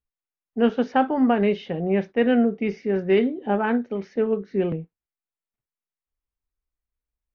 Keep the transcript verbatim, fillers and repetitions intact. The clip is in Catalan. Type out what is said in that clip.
No se sap on va néixer ni es tenen notícies d'ell abans del seu exili.